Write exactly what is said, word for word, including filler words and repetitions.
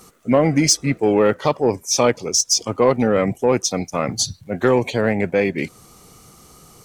Among these people were a couple of cyclists, a gardener employed sometimes, and a girl carrying a baby.